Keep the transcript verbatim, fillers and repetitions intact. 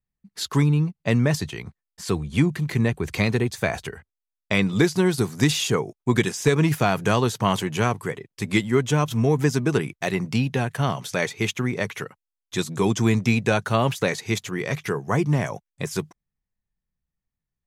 screening, and messaging so you can connect with candidates faster. And listeners of this show will get a seventy-five dollars sponsored job credit to get your jobs more visibility at Indeed.com slash History Extra. Just go to Indeed.com slash History Extra right now and support.